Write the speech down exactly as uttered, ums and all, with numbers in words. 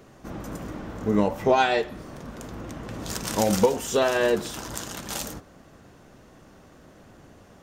We're going to apply it on both sides.